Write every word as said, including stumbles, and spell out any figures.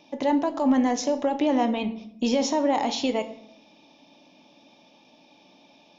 la trampa com en el seu propi element, i ja sabrà així de